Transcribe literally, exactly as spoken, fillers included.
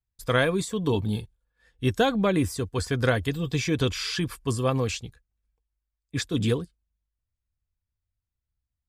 Устраивайся удобнее. И так болит все после драки, тут еще этот шип в позвоночник. И что делать?